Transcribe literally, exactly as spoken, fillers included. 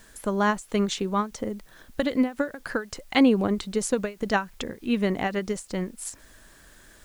It's the last thing she wanted, but it never occurred to anyone to disobey the doctor, even at a distance.